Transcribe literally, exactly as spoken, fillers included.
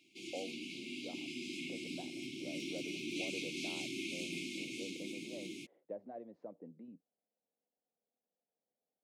always do the job. Doesn't matter, right? Whether we want it or not. And we and, and again, that's not even something deep.